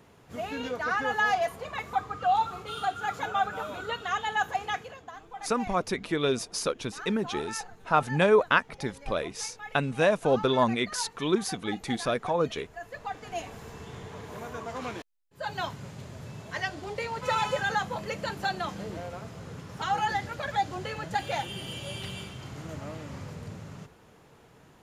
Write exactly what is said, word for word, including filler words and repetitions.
Some particulars, such as images, have no active place and therefore belong exclusively to psychology.